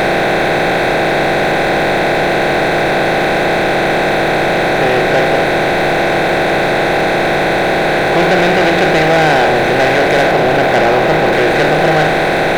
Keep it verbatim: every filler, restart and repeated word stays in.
Justamente, de hecho, te iba a mencionar yo que era como una paradoja, porque de cierta forma